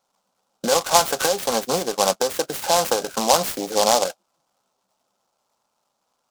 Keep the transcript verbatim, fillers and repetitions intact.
No consecration is needed when a bishop is translated from one see to another.